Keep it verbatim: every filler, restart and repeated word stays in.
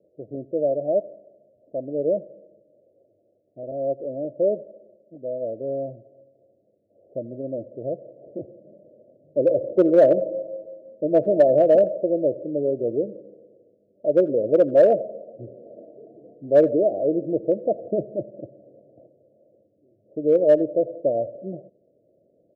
Så fint å være her, sammen med dere. Her har jeg vært en gang før, og da var det fem hundre mennesker her. Eller ett eller annet. Men man som var her da, for å møte med Roy Godwin, ja, det lever enda, ja. Bare det er jo litt morsomt, da. Så det var litt av starten